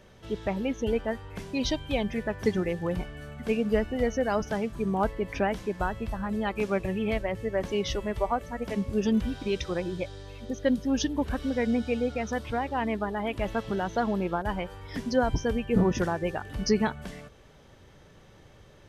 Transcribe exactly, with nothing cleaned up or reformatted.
ये पहले से लेकर केशव की एंट्री तक से जुड़े हुए हैं, लेकिन जैसे जैसे राव साहिब की मौत के ट्रैक के बाद की कहानी आगे बढ़ रही है, वैसे वैसे इस शो में बहुत सारी कंफ्यूजन भी क्रिएट हो रही है। इस कंफ्यूजन को खत्म करने के लिए एक ऐसा ट्रैक आने वाला है, एक ऐसा खुलासा होने वाला है जो आप सभी के होश उड़ा देगा। जी हाँ,